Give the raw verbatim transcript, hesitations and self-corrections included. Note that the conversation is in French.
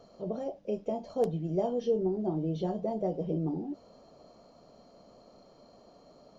L'arbre est introduit largement dans les jardins d'agrément.